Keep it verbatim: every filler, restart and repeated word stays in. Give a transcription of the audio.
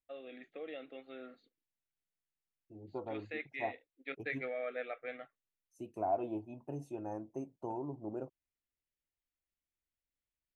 lado de la historia, entonces Sí, yo totalmente. sé O sea, que, yo es sé que que va a valer la pena. sí, claro, y es impresionante todos los números